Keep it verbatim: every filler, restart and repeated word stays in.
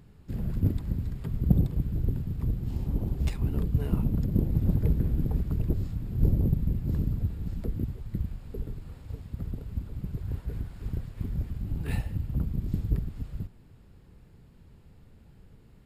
Coming up now.